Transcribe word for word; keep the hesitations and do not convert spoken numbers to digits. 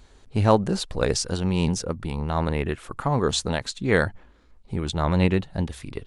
He held this place as a means of being nominated for Congress the next year. He was nominated and defeated.